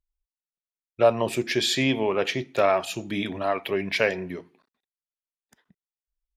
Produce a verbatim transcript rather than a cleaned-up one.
L'anno successivo la città subì un altro incendio.